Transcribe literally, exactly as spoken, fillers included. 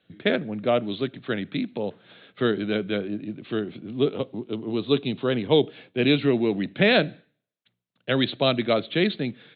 repent when God was looking for any people, for the, the for was looking for any hope that Israel will repent and respond to God's chastening.